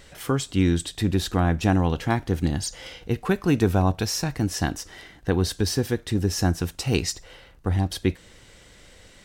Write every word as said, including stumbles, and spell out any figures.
First used to describe general attractiveness, it quickly developed a second sense that was specific to the sense of taste, perhaps because